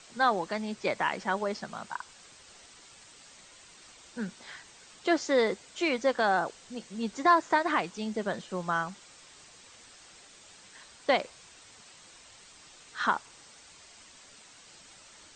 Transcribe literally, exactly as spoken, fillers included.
那我跟你解答一下为什么吧。嗯，就是据这个，你你知道《山海经》这本书吗？对，好。